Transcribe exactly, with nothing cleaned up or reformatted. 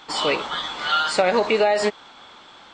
this week. So I hope you guys enjoy.